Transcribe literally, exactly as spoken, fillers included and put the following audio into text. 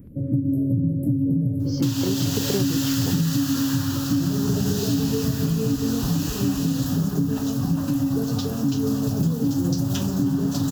Сестрички-привычки.